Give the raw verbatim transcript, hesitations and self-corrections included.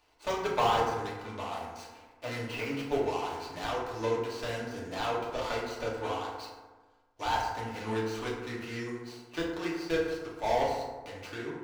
Some divides and recombines, and in changeable wise, now to low descends, and now to the heights that rise. Lasting inward swift review, strictly sifts the false and true,